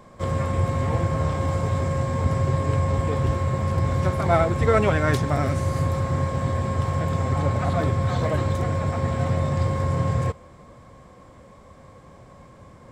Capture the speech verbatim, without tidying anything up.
お客様、内側にお願いします。